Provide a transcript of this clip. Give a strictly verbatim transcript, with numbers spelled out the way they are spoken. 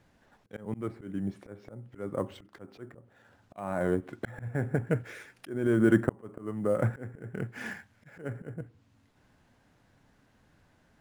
E, onu da söyleyeyim istersen. Biraz absürt kaçacak ama. A, evet. Genel evleri kapatalım da.